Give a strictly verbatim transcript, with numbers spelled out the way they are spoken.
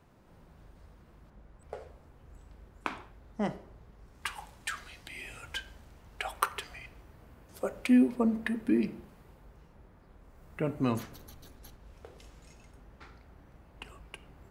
Hmm. Talk to me, Beard. Talk to me. What do you want to be? Don't move.